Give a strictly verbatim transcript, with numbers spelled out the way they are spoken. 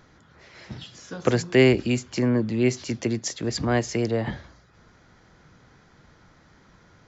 простые истины двести тридцать восьмая серия